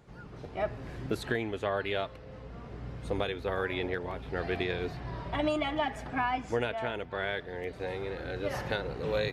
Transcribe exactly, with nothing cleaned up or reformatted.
Yep. The screen was already up. Somebody was already in here watching our videos. I mean, I'm not surprised. We're not trying to brag or anything, you know, just kind of the way